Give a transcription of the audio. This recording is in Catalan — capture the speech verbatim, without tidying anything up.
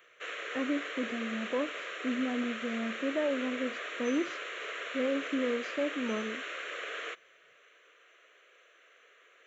Aquest fruit del Japó és la literatura i d'aquest país l'eix del set món.